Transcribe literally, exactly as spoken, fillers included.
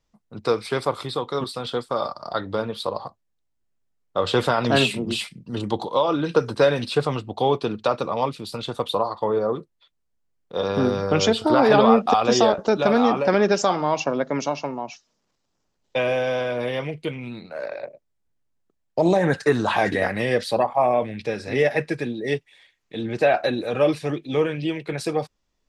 انت شايفها رخيصه وكده، بس انا شايفها عجباني بصراحه. او شايفها يعني مش انهي دي؟ مش مش بقو... اه اللي انت اديتها انت شايفها مش بقوه اللي بتاعت الامالفي، بس انا شايفها بصراحه قويه قوي. مم. انا آه شكلها شايفها حلو يعني ع- تسعة، عليا، لا لا تمانية عليا. تمانية تسعة من عشرة، لكن مش عشرة من عشرة. آه هي ممكن آه والله ما تقل حاجه يعني، هي بصراحه ممتازه. هي حته الايه البتاع ال- الرالف لورين دي ممكن اسيبها